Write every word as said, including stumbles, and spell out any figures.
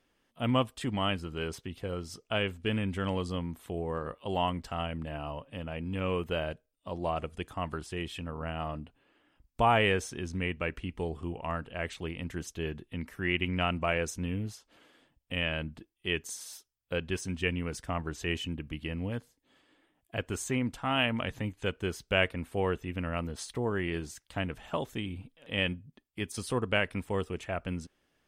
I'm of two minds of this because I've been in journalism for a long time now, and I know that a lot of the conversation around bias is made by people who aren't actually interested in creating non-biased news, and it's a disingenuous conversation to begin with. At the same time, I think that this back and forth, even around this story, is kind of healthy, and it's a sort of back and forth which happens